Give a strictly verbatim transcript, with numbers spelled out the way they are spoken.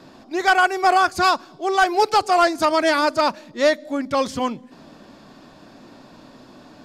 निगरानीमा राख्छ, उसलाई मुद्दा चलाइन्छ भने आज एक क्विन्टल सुन